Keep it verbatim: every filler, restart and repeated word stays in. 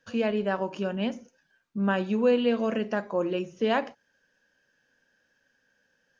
Teknologiari dagokionez, Mayuele-Gorretako leizeak